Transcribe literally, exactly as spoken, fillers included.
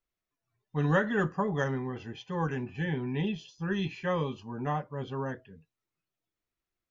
When regular programming was restored in June, these three shows were not resurrected.